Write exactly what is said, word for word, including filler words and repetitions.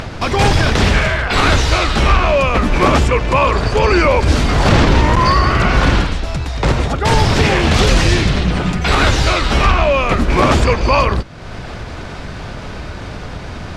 Hadouken! Martial power! Martial power, Furium! Hadouken! Martial power! Martial power!